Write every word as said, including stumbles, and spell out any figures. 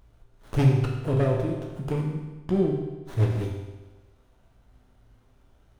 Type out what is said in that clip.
think about it, then do happy.